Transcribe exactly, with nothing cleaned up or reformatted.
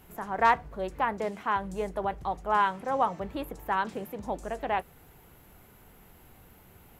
สหรัฐเผยการเดินทางเยือนตะวันออกกลางระหว่างวันที่ สิบสามถึงสิบหก กรกฎาคม